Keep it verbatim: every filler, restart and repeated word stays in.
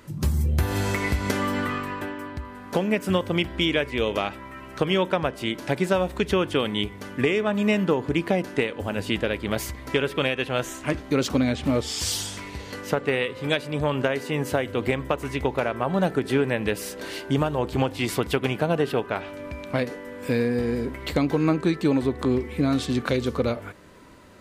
今月のとみっぴーラジオは、富岡町滝沢副町長にれいわにねんどを振り返ってお話しいただきます。よろしくお願いいたします。はい、よろしくお願いします。さて、東日本大震災と原発事故から間もなくじゅうねんです。今のお気持ち、率直にいかがでしょうか。はい、えー、帰還困難区域を除く避難指示解除から